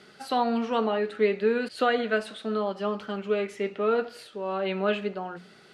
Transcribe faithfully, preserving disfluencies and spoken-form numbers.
Soit on joue à Mario tous les deux, soit il va sur son ordi en train de jouer avec ses potes, soit et moi je vais dans le